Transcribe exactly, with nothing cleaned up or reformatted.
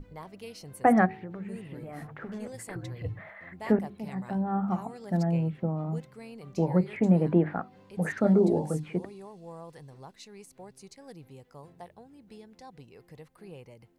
半小时不是时间，除非除非是就现在刚刚好，相当于说我会去那个地方，我顺路我会去的。